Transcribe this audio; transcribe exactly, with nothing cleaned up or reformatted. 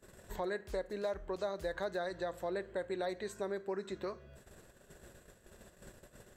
Folate প্যাপিলার প্রদাহ দেখা যায়, যা ফলেট প্যাপিলাইটিস নামে পরিচিত।